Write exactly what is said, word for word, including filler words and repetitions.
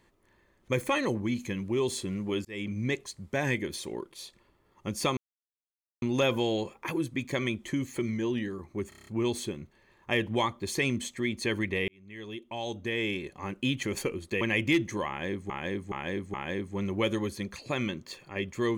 My final week in Wilson was a mixed bag of sorts. On some level, I was becoming too familiar with Wilson. I had walked the same streets every day, nearly all day on each of those days. When I did drive, drive, drive, drive, when the weather was inclement, I drove